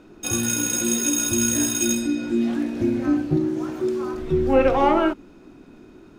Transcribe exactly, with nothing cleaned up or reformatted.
Would all of